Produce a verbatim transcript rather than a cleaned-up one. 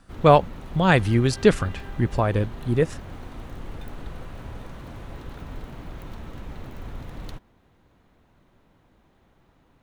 Well, my view is different, replied Edith.